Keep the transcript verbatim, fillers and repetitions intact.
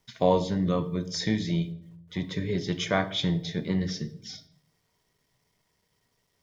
falls in love with Suzy due to his attraction to innocence.